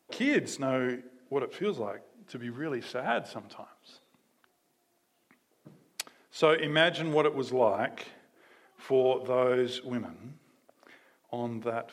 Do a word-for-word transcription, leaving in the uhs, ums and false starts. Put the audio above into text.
Kids know what it feels like to be really sad sometimes. So imagine what it was like for those women on that